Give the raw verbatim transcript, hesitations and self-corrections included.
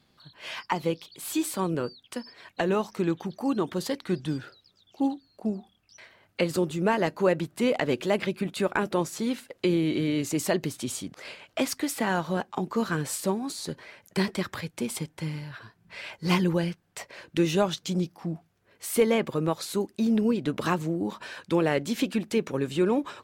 avec six cents notes, alors que le coucou n'en possède que deux. Coucou. Elles ont du mal à cohabiter avec l'agriculture intensive et, et ses sales pesticides. Est-ce que ça aura encore un sens d'interpréter cet air ? L'Alouette de Georges Dinikou, célèbre morceau inouï de bravoure dont la difficulté pour le violon